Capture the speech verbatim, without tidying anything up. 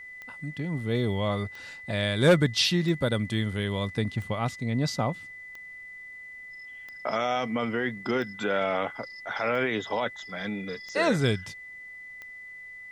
I'm doing very well. Uh, a little bit chilly, but I'm doing very well. Thank you for asking. And yourself? Um, I'm very good. Uh, Harare is hot, man. It's, uh, is it?